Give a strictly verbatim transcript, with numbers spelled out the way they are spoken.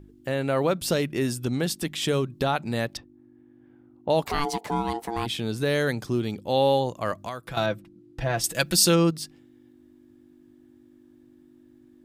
And our website is the mystic show dot net. All kinds of cool information is there, including all our archived past episodes.